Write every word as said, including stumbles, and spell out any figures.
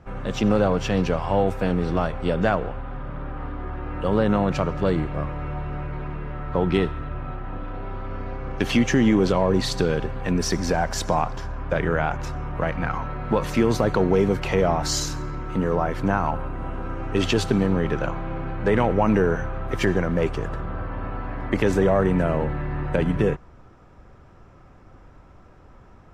That you know that will change your whole family's life. Yeah, that one. Don't let no one try to play you, bro. Go get it. The future you has already stood in this exact spot that you're at right now. What feels like a wave of chaos in your life now is just a memory to them. They don't wonder if you're gonna make it because they already know that you did.